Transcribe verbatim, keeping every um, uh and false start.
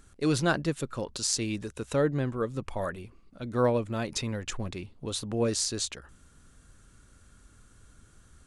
It was not difficult to see that the third member of the party, a girl of nineteen or twenty, was the boy's sister.